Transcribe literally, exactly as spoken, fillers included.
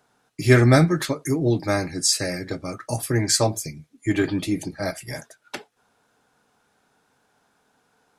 He remembered what the old man had said about offering something you didn't even have yet.